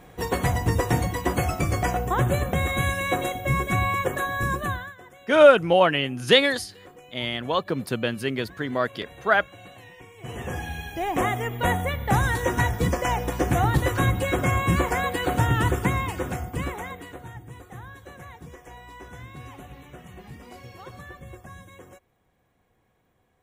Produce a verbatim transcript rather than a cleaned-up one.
Good morning, Zingers, and welcome to Benzinga's Pre-Market Prep.